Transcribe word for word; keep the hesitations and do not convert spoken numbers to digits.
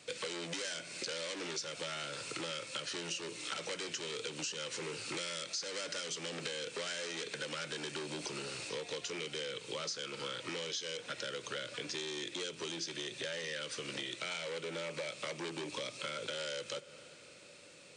Obia cha ono me sapa na afin so according to ebusuafo no na several times mom de why the mad ne do book no o ko to no de wase no ha no she atare kura nti ye police de ya ya family ah wode na ba abrodo kwa eh